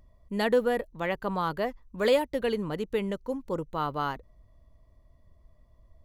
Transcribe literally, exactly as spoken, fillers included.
நடுவர் வழக்கமாக விளையாட்டுகளின் மதிப்பெண்ணுக்கும் பொறுப்பாவார்.